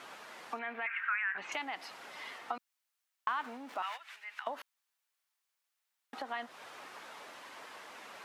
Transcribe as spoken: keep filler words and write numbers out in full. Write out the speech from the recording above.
Und dann sage ich so, ja, das ist ja nett. Und den Laden baut und den auf rein